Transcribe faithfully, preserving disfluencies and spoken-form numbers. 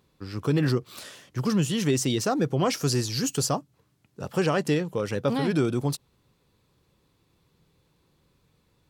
je connais le jeu. Du coup, je me suis dit, je vais essayer ça, mais pour moi, je faisais juste ça. Après, j'ai arrêté, quoi. J'avais pas prévu ouais. de, de continuer.